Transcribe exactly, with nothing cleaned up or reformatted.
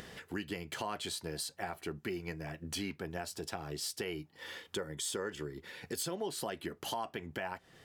regain consciousness after being in that deep anesthetized state during surgery. It's almost like you're popping back